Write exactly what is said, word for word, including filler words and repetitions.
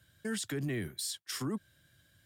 There's good news. True